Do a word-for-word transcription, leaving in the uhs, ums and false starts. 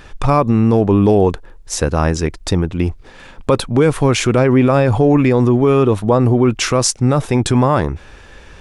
"Pardon, noble lord," said Isaac timidly, "but wherefore should I rely wholly on the word of one who will trust nothing to mine?"